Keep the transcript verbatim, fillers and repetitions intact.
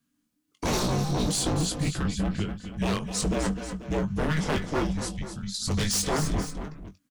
So the speakers are good, you know, so they're, they're very high quality speakers. So they start with